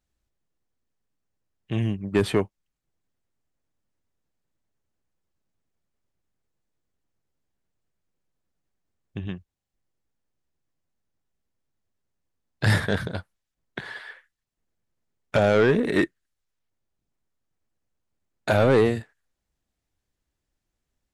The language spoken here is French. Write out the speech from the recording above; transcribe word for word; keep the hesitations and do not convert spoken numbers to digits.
Mhm, bien sûr. Mhm. Ah oui, et- ah ouais.